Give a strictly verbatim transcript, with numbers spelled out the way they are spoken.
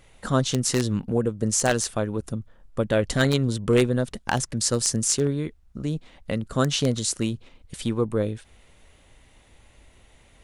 consciences would have been satisfied with them, but D'Artagnan was brave enough to ask himself sincerely and conscientiously if he were brave.